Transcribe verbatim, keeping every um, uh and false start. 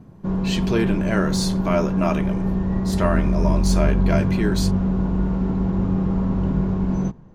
She played an heiress, Violet Nottingham, starring alongside Guy Pearce.